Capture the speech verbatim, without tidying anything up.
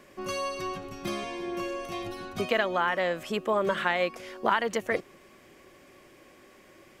You get a lot of people on the hike, a lot of different